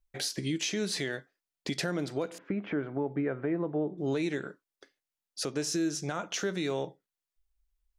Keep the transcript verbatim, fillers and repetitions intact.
types that you choose here determines what features will be available later. So this is not trivial.